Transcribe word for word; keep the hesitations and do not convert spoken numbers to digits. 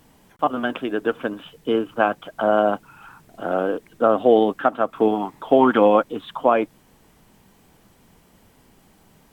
Fundamentally, the difference is that uh, uh, the whole Kantapur corridor is quite